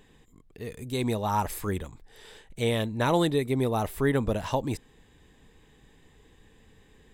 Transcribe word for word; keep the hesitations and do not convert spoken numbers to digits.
it gave me a lot of freedom. And not only did it give me a lot of freedom, but it helped me